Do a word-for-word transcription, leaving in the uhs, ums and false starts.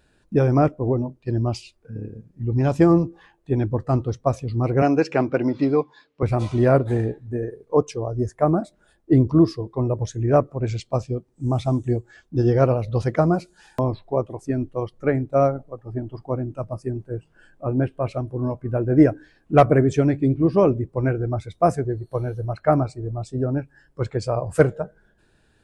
Y además, pues bueno, tiene más eh, iluminación, tiene por tanto espacios más grandes que han permitido pues ampliar de, de ocho a diez camas, incluso con la posibilidad por ese espacio más amplio de llegar a las doce camas. Unos cuatrocientos treinta, cuatrocientos cuarenta pacientes al mes pasan por un hospital de día. La previsión es que incluso al disponer de más espacios, de disponer de más camas y de más sillones, pues que esa oferta